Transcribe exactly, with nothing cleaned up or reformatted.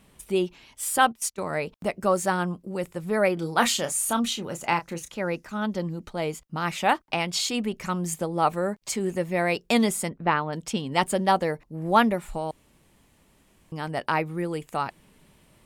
The sub-story that goes on with the very luscious, sumptuous actress Carrie Condon, who plays Masha, and she becomes the lover to the very innocent Valentine. That's another wonderful thing on that I really thought